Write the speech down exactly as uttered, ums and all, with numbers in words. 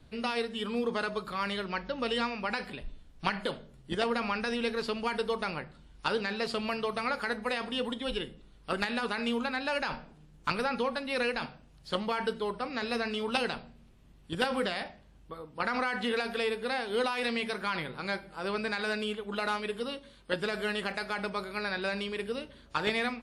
இரண்டாயிரத்தி இருநூறு பரப்பு காணிகள் மட்டும் வலிகாமம் வடக்கில் மட்டும். இதை விட மண்டதியில் இருக்கிற செம்பாட்டு தோட்டங்கள், அது நல்ல செம்மண் தோட்டங்களை கடற்படை அப்படியே பிடிச்சி வச்சிருக்கு. அது நல்ல தண்ணி உள்ள நல்ல இடம், அங்கதான் தோட்டம் செய்கிற இடம். செம்பாட்டு தோட்டம் நல்ல தண்ணி உள்ள இடம். இதை விட வடமராட்சி கிழக்கில் இருக்கிற ஏழாயிரம் ஏக்கர் காணிகள், அங்கே அது வந்து நல்ல தண்ணி உள்ள இடம் இருக்குது. வெத்திலக்கேணி கட்டக்காட்டு பக்கங்களில் நல்ல தண்ணியும் இருக்குது. அதே நேரம்